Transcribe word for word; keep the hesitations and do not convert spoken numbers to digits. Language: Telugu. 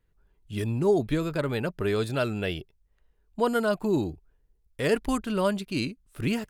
ఎన్నో ఉపయోగకరమైన ప్రయోజనాలున్నాయి. మొన్న నాకు ఎయిర్పోర్ట్ లాంజ్కి ఫ్రీ యాక్సెస్ వచ్చింది.